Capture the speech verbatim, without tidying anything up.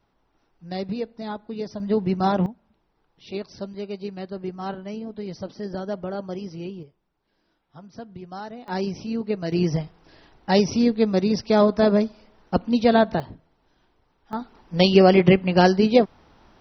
मैं भी अपने आप को ये समझूं बीमार हूं, शेख समझे कि जी मैं तो बीमार नहीं हूं, तो ये सबसे ज्यादा बड़ा मरीज यही है। हम सब बीमार हैं, आईसीयू के मरीज हैं। आईसीयू के मरीज क्या होता है भाई, अपनी चलाता है, हाँ नहीं ये वाली ड्रिप निकाल दीजिए,